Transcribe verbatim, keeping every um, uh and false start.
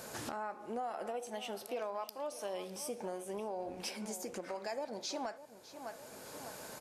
А, но давайте начнем с первого вопроса. Действительно, за него действительно благодарна. Чем от...